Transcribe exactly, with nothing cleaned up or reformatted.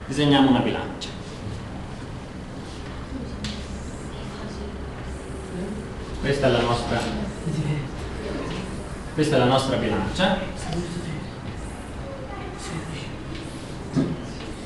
Disegniamo una bilancia. Questa è la nostra, questa è la nostra bilancia.